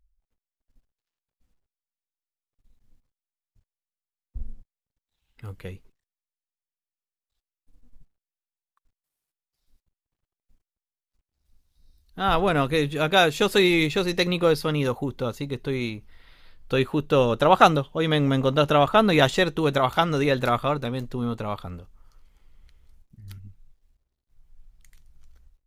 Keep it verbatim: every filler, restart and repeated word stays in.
Ok. Ah, bueno, que yo- acá yo soy yo soy técnico de sonido justo, así que estoy estoy justo trabajando. Hoy me, me encontrás trabajando y ayer estuve trabajando, Día del Trabajador, también estuvimos trabajando.